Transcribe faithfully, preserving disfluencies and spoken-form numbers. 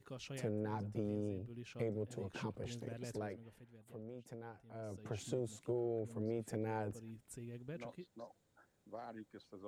to not be able to accomplish things. Like, for me to not uh, pursue school, for me to not... No, no. Várjuk ezt az